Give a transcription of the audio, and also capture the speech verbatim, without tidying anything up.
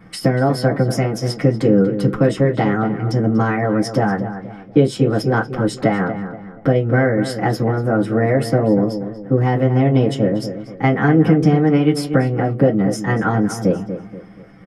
External circumstances could do to push her down into the mire was done, yet she was not pushed down, but emerged as one of those rare souls who have in their natures an uncontaminated spring of goodness and honesty.